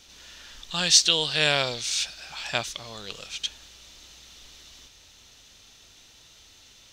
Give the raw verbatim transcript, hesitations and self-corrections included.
I still have a half hour left.